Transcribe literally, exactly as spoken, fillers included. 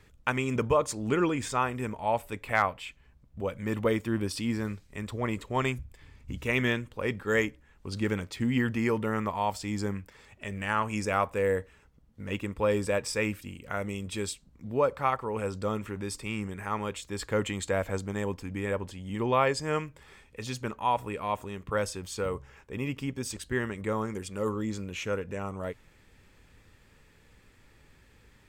I mean, the Bucks literally signed him off the couch, what, midway through the season in twenty twenty. He came in, played great, was given a two-year deal during the offseason, and now he's out there making plays at safety. I mean, just what Cockrell has done for this team and how much this coaching staff has been able to be able to utilize him, it's just been awfully, awfully impressive. So they need to keep this experiment going. There's no reason to shut it down right